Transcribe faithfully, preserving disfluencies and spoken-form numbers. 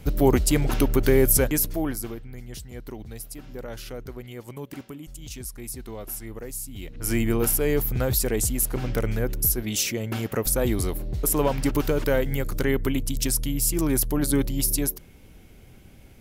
Поры тем, кто пытается использовать нынешние трудности для расшатывания внутриполитической ситуации в России, заявил Исаев на Всероссийском интернет-совещании профсоюзов. По словам депутата, некоторые политические силы используют естественные